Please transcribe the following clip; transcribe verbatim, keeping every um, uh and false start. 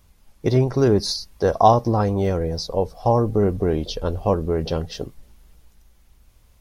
It includes the outlying areas of Harbour Bridge and Harbour Junction.